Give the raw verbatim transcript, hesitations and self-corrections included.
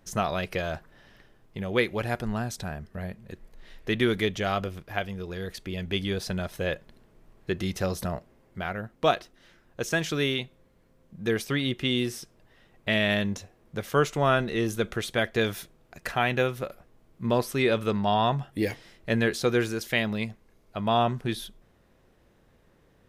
It's not like a, you know, wait, what happened last time, right? It, they do a good job of having the lyrics be ambiguous enough that the details don't matter. But essentially, there's three E Ps, and the first one is the perspective, kind of, mostly of the mom. Yeah. And there, so there's this family, a mom who's